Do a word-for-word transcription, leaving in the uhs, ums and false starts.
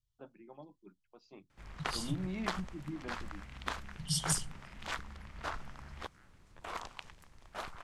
essa briga é uma loucura. Tipo assim, eu me mijo de rir dentro disso.